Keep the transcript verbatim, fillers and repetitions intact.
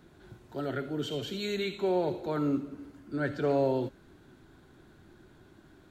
con los recursos hídricos, con nuestro